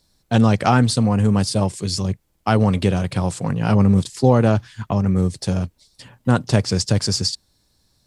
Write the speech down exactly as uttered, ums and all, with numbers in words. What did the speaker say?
And like, I'm someone who myself is like, I want to get out of California. I want to move to Florida. I want to move to not Texas. Texas is